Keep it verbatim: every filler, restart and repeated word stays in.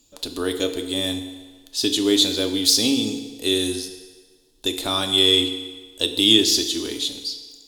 to break up again. Situations that we've seen is the Kanye Adidas situations.